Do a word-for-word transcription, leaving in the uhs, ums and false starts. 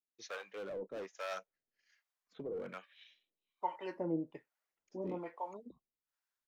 adentro de la boca y está súper bueno. Completamente. Bueno, sí. Me comí